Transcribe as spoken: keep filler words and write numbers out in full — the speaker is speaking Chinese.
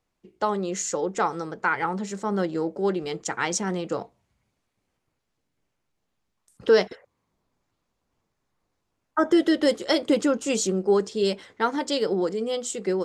到你手掌那么大，然后它是放到油锅里面炸一下那种。对，啊，对对对，就哎对，就是巨型锅贴。然后它这个，我今天去给我